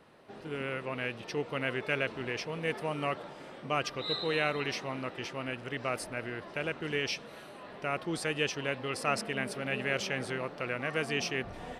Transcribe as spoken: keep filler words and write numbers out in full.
Van egy Csóka nevű település, onnét vannak, Bácska-Topoljáról is vannak, és van egy Vribác nevű település. Tehát húsz egyesületből százkilencvenegy versenyző adta le a nevezését.